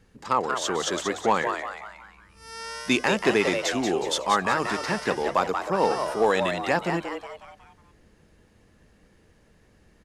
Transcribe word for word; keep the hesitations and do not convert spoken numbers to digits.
Power sources required. The activated tools are now detectable by the probe for an indefinite